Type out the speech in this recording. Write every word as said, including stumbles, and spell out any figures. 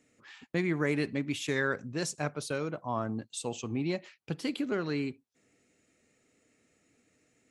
Maybe rate it, maybe share this episode on social media, particularly